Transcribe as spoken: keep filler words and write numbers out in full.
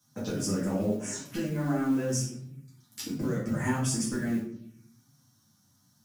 There's like a whole thing around this. Perhaps experience